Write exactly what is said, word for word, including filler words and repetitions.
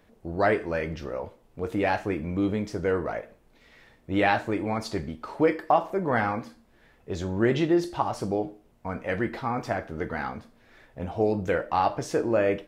right leg drill with the athlete moving to their right. The athlete wants to be quick off the ground, as rigid as possible on every contact of the ground, and hold their opposite leg